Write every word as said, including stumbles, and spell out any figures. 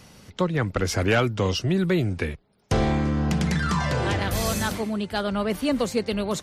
Victoria Empresarial dos mil veinte. Aragón ha comunicado novecientos siete nuevos